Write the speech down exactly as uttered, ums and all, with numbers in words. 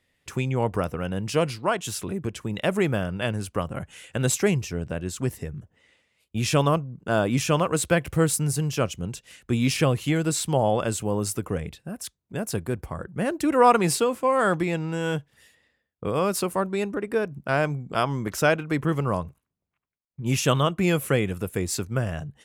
between your brethren, and judge righteously between every man and his brother, and the stranger that is with him. Ye shall not uh, ye shall not respect persons in judgment, but ye shall hear the small as well as the great. That's that's a good part. Man, Deuteronomy so far being uh, oh, it's so far being pretty good. I'm I'm excited to be proven wrong. Ye shall not be afraid of the face of man,